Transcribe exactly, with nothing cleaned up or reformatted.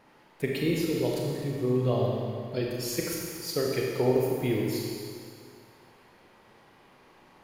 The case was ultimately ruled on by the Sixth Circuit Court of Appeals.